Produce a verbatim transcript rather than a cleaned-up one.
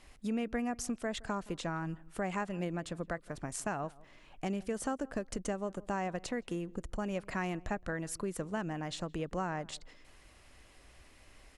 You may bring up some fresh coffee, John, for I haven't made much of a breakfast myself, and if you'll tell the cook to devil the thigh of a turkey with plenty of cayenne pepper and a squeeze of lemon, I shall be obliged.